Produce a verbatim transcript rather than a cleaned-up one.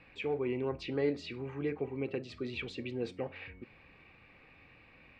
Envoyez-nous un petit mail si vous voulez qu'on vous mette à disposition ces business plans.